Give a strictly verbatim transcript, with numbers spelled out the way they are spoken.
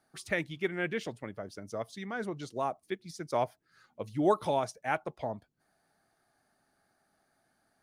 tank, you get an additional twenty-five cents off. So you might as well just lop fifty cents off of your cost at the pump.